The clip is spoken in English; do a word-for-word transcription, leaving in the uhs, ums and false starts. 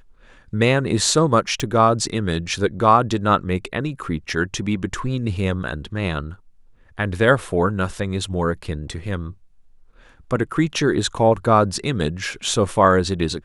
Man is so much to God's image that God did not make any creature to be between him and man, and therefore nothing is more akin to him. But a creature is called God's image so far as it is a